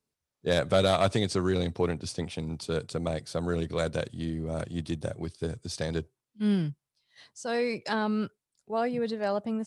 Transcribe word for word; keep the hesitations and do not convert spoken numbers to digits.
Yeah, but uh, I think it's a really important distinction to to make. So I'm really glad that you uh, you did that with the, the standard. Mm. So um, while you were developing the